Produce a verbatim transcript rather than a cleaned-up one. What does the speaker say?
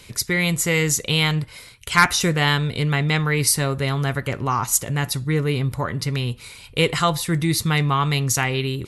experiences and capture them in my memory so they'll never get lost. And that's really important to me. It helps reduce my mom anxiety.